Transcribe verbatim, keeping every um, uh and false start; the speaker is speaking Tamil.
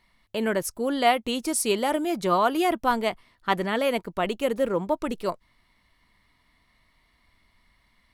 என்னோட ஸ்கூல்ல டீச்சர்ஸ் எல்லாருமே ஜாலியா இருப்பாங்க, அதனால எனக்கு படிக்கிறது ரொம்ப பிடிக்கும்.